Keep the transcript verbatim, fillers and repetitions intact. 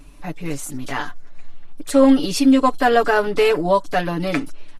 발표했습니다. 총 이십육억 달러 가운데 오억 달러는